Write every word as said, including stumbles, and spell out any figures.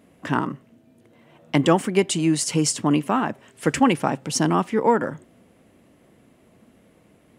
com. And don't forget to use Taste twenty-five for twenty-five percent off your order.